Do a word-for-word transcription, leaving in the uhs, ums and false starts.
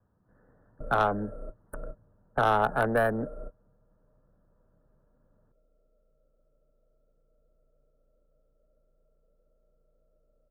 Um, uh, and then